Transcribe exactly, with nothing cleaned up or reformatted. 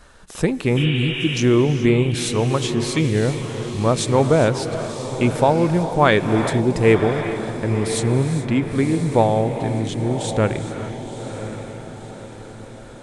Thinking he, the Jew, being so much his senior, must know best, he followed him quietly to the table, and was soon deeply involved in his new study.